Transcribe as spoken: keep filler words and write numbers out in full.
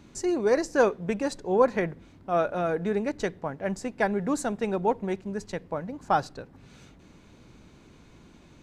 see where is the biggest overhead uh, uh, during a checkpoint, and see can we do something about making this checkpointing faster.